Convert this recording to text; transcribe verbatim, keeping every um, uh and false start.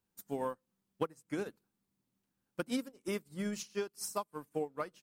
for what is good. But even if you should suffer for righteousness,